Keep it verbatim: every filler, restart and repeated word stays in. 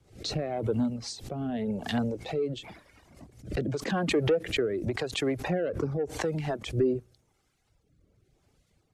tab and on the spine, and the page, it was contradictory, because to repair it, the whole thing had to be